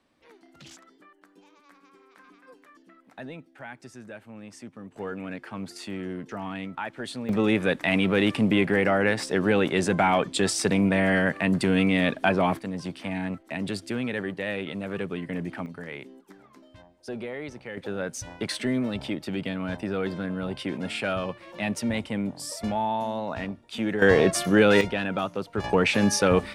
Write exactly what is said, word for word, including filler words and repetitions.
I think practice is definitely super important when it comes to drawing. I personally believe that anybody can be a great artist. It really is about just sitting there and doing it as often as you can, and just doing it every day. Inevitably, you're going to become great. So Gary's a character that's extremely cute to begin with. He's always been really cute in the show. And to make him small and cuter, it's really, again, about those proportions. So